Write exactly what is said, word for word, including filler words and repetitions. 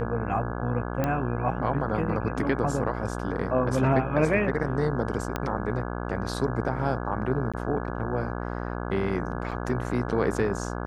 كده يلعبوا كورة بتاع ويروحوا اه، ما البيت انا ما كده انا كنت كأنهم كده حضروا. الصراحه. اصل ايه، اه، ما اصل الفك... انا ما انا اصل جاي. الفكره ان هي مدرستنا عندنا كان السور بتاعها عاملينه من فوق اللي هو إيه، حاطين فيه اللي هو ازاز.